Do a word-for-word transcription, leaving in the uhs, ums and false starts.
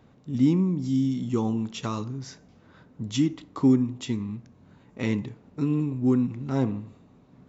Lim Yi Yong Charles Jit Koon Ch'ng and Ng Woon Lam